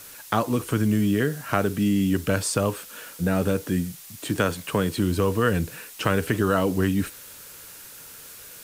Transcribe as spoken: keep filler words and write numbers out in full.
outlook for the new year, how to be your best self now that the two thousand twenty-two is over, and trying to figure out where you